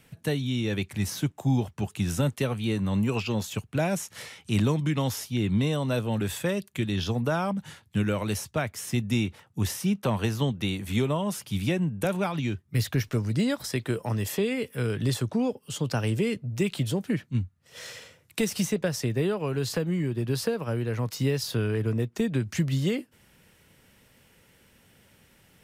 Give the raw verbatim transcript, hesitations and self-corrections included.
batailler avec les secours pour qu'ils interviennent en urgence sur place et l'ambulancier met en avant le fait que les gendarmes ne leur laissent pas accéder au site en raison des violences qui viennent d'avoir lieu. Mais ce que je peux vous dire, c'est qu'en effet, euh, les secours sont arrivés dès qu'ils ont pu. Mmh. Qu'est-ce qui s'est passé ? D'ailleurs, le SAMU des Deux-Sèvres a eu la gentillesse et l'honnêteté de publier